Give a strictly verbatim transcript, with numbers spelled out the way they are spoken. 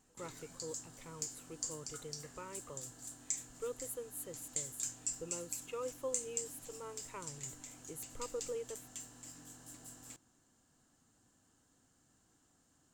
graphical accounts recorded in the Bible. Brothers and sisters, the most joyful news to mankind is probably the